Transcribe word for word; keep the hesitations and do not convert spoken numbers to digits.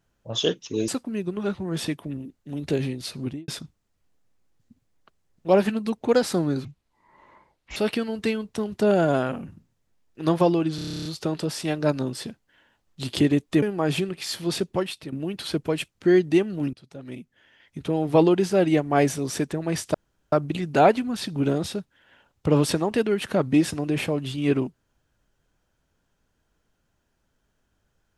Com certeza. Isso comigo, eu nunca conversei com muita gente sobre isso. Agora vindo do coração mesmo. Só que eu não tenho tanta. Não valorizo tanto assim a ganância de querer ter. Eu imagino que se você pode ter muito, você pode perder muito também. Então eu valorizaria mais você ter uma estabilidade e uma segurança para você não ter dor de cabeça, não deixar o dinheiro